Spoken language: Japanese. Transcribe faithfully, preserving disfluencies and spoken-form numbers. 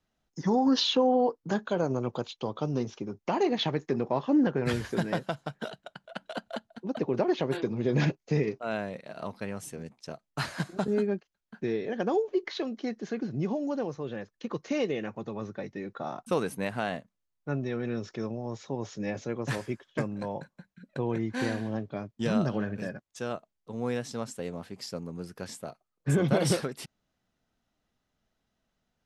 幼少だからなのかちょっとわかんないんですけど、誰が喋ってんのかわかんなくなるんですよね。待って、これ誰喋ってんのみたいになって、はい。あわかりますよ、めっちゃ。それが来て、なんかノンフィクション系ってそれこそ日本語でもそうじゃないですか。結構丁寧な言葉遣いというか、そうですね、はい。なんで読めるんですけども、そうですね。それこそフィクションのストーリー系はもうなんか、いや、なんだこれみめったいな。ちゃ思い出しました、今、フィクションの難しさ。そう、誰喋って